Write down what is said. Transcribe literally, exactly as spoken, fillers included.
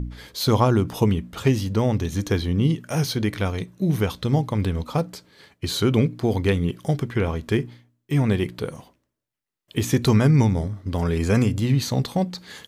sera le premier président des États-Unis à se déclarer ouvertement comme démocrate, et ce donc pour gagner en popularité et en électeurs. Et c'est au même moment, dans les années mille huit cent trente,